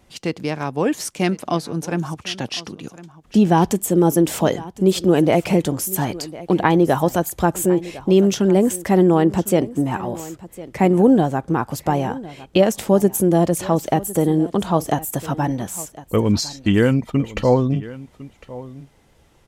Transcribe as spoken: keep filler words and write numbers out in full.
berichtet Vera Wolfskämpf aus unserem Hauptstadtstudio. Die Wartezimmer sind voll, nicht nur in der Erkältungszeit. Und einige Hausarztpraxen nehmen schon längst keine neuen Patienten mehr auf. Kein Wunder, sagt Markus Bayer. Er ist Vorsitzender des Hausärztinnen- und Hausärzteverbandes. Bei uns fehlen fünftausend